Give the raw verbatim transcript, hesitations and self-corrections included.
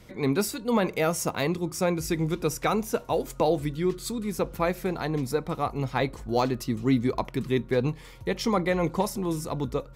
Das wird nur mein erster Eindruck sein, deswegen wird das ganze Aufbauvideo zu dieser Pfeife in einem separaten High-Quality-Review abgedreht werden. Jetzt schon mal gerne ein kostenloses Abo da